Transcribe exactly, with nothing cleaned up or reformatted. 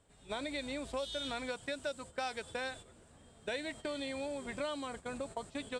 ನನಗೆ ನೀವು ಸೋತರೆ ನನಗೆ ಅತ್ಯಂತ ದುಃಖ ಆಗುತ್ತೆ. ದಯವಿಟ್ಟು ನೀವು ವಿಡ್ರಾ ಮಾಡ್ಕೊಂಡು ಪಕ್ಷದ ಜೊತೆ